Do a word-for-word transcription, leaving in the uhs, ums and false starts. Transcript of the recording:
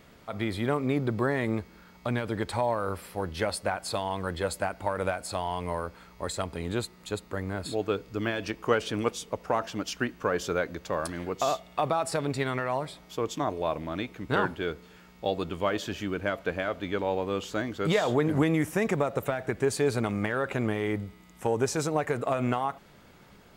You don't need to bring another guitar for just that song or just that part of that song or or something. You just just bring this. Well, the the magic question: what's approximate street price of that guitar? I mean, what's uh, about seventeen hundred dollars. So it's not a lot of money compared no. to all the devices you would have to have to get all of those things. That's, yeah, when you know. when you think about the fact that this is an American-made full, this isn't like a, a knock.